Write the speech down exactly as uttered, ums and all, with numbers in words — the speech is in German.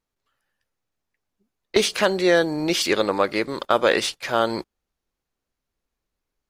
Ich kann dir nicht ihre Nummer geben, aber ich kann